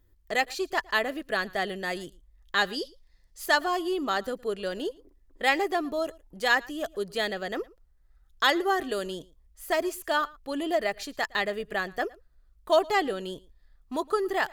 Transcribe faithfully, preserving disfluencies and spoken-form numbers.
రక్షిత అడవి ప్రాంతాలున్నాయి, అవి సవాయి మాధోపూర్లోని రణథంబోర్ జాతీయ ఉద్యానవనం, అల్వార్లోని సరిస్కా పులుల రక్షిత అడవి ప్రాంతం, కోటాలోని ముకుంద్ర